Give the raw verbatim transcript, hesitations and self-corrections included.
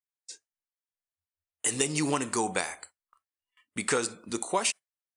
And then you want to go back. Because the question